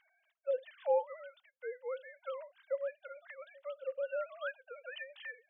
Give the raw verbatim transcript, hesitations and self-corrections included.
Tá de folga, pegou ali, então fica mais tranquilo assim pra trabalhar hoje também, gente.